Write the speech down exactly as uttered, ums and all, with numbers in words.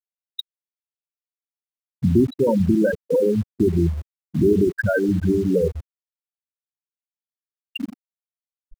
Dis one be like orange cable wey dey carry green light.